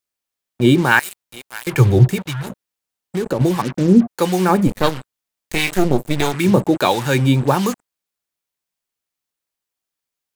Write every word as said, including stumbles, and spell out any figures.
Nghĩ mãi, nghĩ mãi rồi ngủ thiếp đi mất. Nếu cậu muốn hỏi tới, có muốn nói gì không? Thì thư mục video bí mật của cậu hơi nghiêng quá mức.